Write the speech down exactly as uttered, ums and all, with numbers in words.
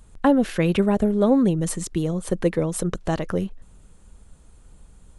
"I'm afraid you're rather lonely, Missus Beale," said the girl sympathetically.